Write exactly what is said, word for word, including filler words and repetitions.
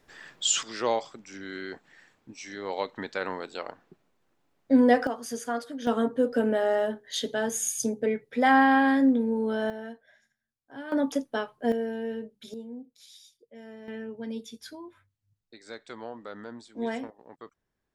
sous-genres du, du rock metal, on va dire. D'accord, ce serait un truc genre un peu comme, euh, je sais pas, Simple Plan ou... euh, Ah non, peut-être pas. Euh, Blink, euh, cent quatre-vingt-deux? Exactement, bah même si- oui, si Ouais. on, on peut